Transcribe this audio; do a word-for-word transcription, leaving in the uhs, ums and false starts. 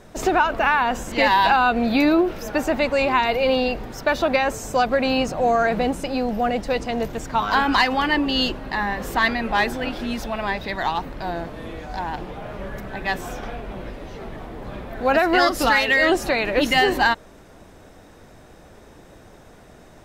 Just about to ask yeah. if um, you specifically had any special guests, celebrities, or events that you wanted to attend at this con. Um, I want to meet uh, Simon Bisley. He's one of my favorite, author, uh, uh, I guess, whatever illustrators. illustrators. He does. Um,